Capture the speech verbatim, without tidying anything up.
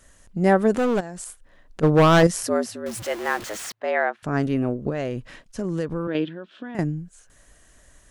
Nevertheless, the wise sorceress did not despair of finding a way to liberate her friends.